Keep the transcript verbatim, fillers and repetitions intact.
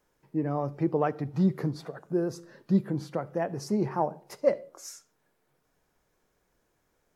You know, people like to deconstruct this, deconstruct that to see how it ticks.